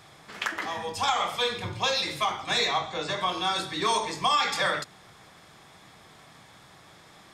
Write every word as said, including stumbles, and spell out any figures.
Oh, well, Tara Flynn completely fucked me up because everyone knows Bjork is my territory.